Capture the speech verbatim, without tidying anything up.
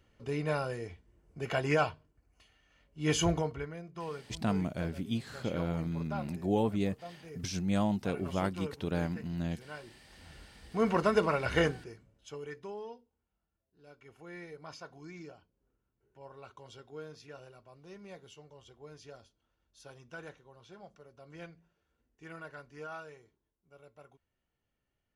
proteína de, de calidad. Gdzieś tam w ich głowie brzmią te uwagi, które muy importante para la gente, sobre todo la que fue más sacudida por las consecuencias de la pandemia, que son consecuencias sanitarias que conocemos, pero también tiene una cantidad de, de repercusiones.